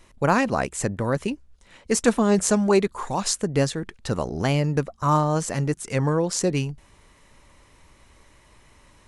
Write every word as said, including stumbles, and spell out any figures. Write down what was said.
"What I'd like," said Dorothy, "is to find some way to cross the desert to the land of Oz and its Emerald City."